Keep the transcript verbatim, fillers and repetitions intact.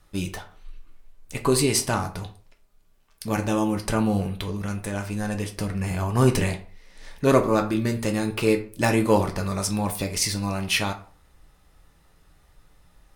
vita. E così è stato. Guardavamo il tramonto durante la finale del torneo, noi tre. Loro probabilmente neanche la ricordano la smorfia che si sono lanciati.